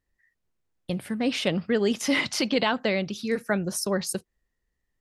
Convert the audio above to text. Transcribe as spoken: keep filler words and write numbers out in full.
information really to, to get out there and to hear from the source of